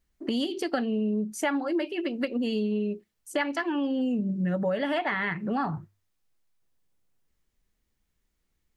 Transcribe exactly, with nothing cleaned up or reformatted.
tí, chứ còn xem mỗi mấy cái vịnh vịnh thì xem chắc nửa buổi là hết à, đúng không?